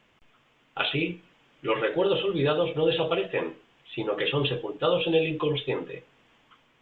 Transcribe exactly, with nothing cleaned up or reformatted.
Así, los recuerdos olvidados no desaparecen, sino que son sepultados en el inconsciente.